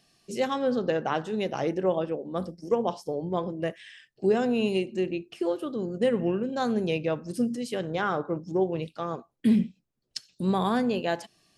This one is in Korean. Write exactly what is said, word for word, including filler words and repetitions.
이제 하면서 내가 나중에 나이 들어가지고 엄마한테 물어봤어. 엄마 근데 고양이들이 키워줘도 은혜를 모른다는 얘기가 무슨 뜻이었냐? 그걸 물어보니까 엄마가 하는 얘기가